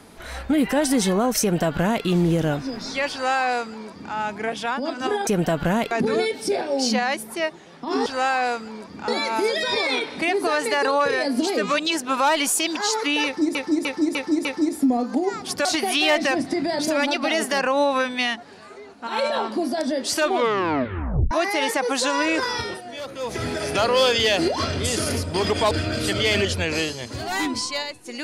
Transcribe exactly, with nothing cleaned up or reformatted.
Ну и каждый желал всем добра и мира. Я желаю а, горожанам всем добра, году, счастья, желаю а, крепкого здоровья, чтобы у них сбывались все мечты, чтобы деток, чтобы они были здоровыми, а, чтобы заботились о пожилых. Здоровья и благополучия в семье и личной жизни. Желаем счастья.